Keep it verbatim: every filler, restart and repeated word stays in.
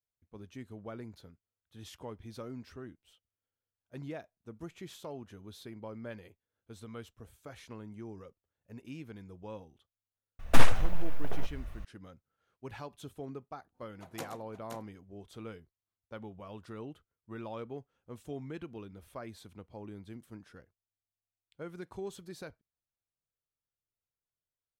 by the Duke of Wellington to describe his own troops. And yet the British soldier was seen by many as the most professional in Europe and even in the world. The humble British infantrymen would help to form the backbone of the Allied army at Waterloo. They were well drilled, reliable and formidable in the face of Napoleon's infantry. Over the course of this ep-